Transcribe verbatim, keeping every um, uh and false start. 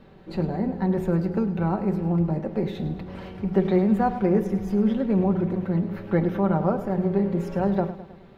line and a surgical bra is worn by the patient. If the drains are placed, it's usually removed within twenty-four hours and will be discharged after